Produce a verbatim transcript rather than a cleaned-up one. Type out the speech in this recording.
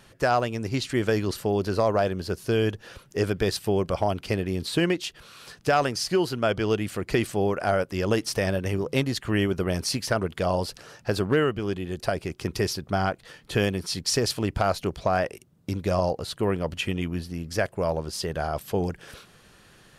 Darling, in the history of Eagles forwards, as I rate him as a third ever best forward behind Kennedy and Sumich. Darling's skills and mobility for a key forward are at the elite standard, and he will end his career with around six hundred goals, has a rare ability to take a contested mark, turn and successfully pass to a player in goal. A scoring opportunity was the exact role of a centre-half forward.